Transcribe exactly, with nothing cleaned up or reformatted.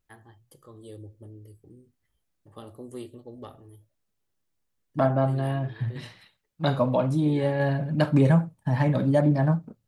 À, thôi, chứ còn giờ một mình thì cũng một phần là công việc nó cũng bận này. bạn bạn Đi làm à, cái bạn có món đi gì làm. à, đặc biệt không hay hay nói với gia đình ăn không?